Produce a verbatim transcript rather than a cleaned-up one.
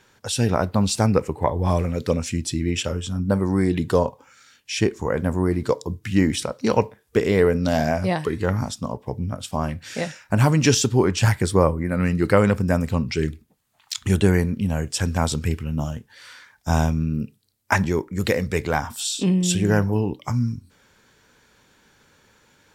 I say, like, I'd done stand-up for quite a while and I'd done a few T V shows and I'd never really got shit for it. I'd never really got abuse, like the odd bit here and there. Yeah. But you go, that's not a problem, that's fine. Yeah. And having just supported Jack as well, you know what I mean? You're going up and down the country, you're doing, you know, ten thousand people a night, um, and you're you're getting big laughs. Mm. So you're going, well, I'm...